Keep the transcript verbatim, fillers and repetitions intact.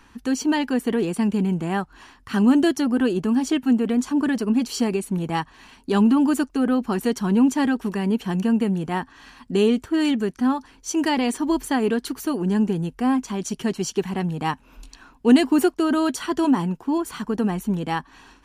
또 심할 것으로 예상되는데요. 강원도 쪽으로 이동하실 분들은 참고로 조금 해주셔야겠습니다. 영동고속도로 버스 전용차로 구간이 변경됩니다. 내일 토요일부터 신갈에 서법 사이로 축소 운영되니까 잘 지켜주시기 바랍니다. 오늘 고속도로 차도 많고 사고도 많습니다.